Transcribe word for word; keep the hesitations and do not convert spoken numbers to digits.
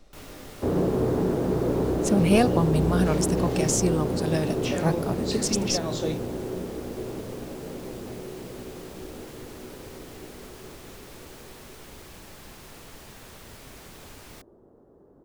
Se on helpommin mahdollista kokea silloin, kun sä löydät rakkauden itsestäsi.